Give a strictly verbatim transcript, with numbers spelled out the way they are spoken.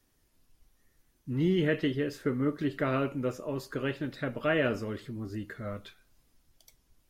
Nie hätte ich es für möglich gehalten, dass ausgerechnet Herr Breyer solche Musik hört.